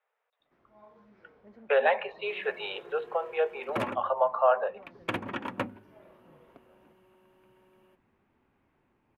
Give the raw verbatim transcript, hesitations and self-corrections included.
فعلا که سیر شدی، لطف کن بیا بیرون، آخه ما کار داریم.